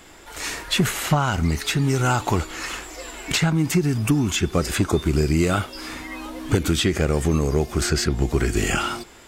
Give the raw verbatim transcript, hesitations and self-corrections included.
Ce farmec, ce miracol, ce amintire dulce poate fi copilăria pentru cei care au avut norocul să se bucure de ea.